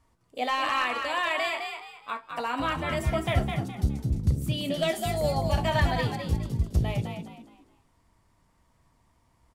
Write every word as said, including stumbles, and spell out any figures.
ఇలా ఆడితో ఆడే అక్కలా మాట్లాడేసుకుంటాడు. సీనుగాడు సూపర్ కదా మరి.